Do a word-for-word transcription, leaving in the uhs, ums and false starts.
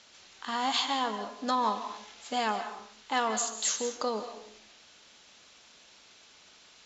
I have nowhere else to go.